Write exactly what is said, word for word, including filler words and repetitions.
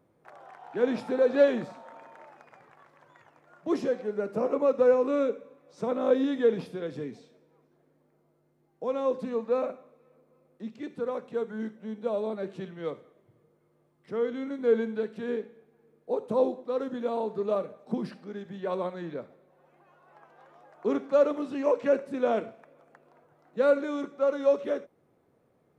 geliştireceğiz. Bu şekilde tarıma dayalı sanayiyi geliştireceğiz. on altı yılda iki Trakya büyüklüğünde alan ekilmiyor. Köylünün elindeki o tavukları bile aldılar kuş gribi yalanıyla. Irklarımızı yok ettiler. Yerli ırkları yok et.